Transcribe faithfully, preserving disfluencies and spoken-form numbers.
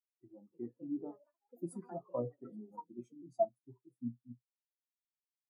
gehören Kirchenlieder, die sich noch heute in evangelischen Gesangsbuch befinden.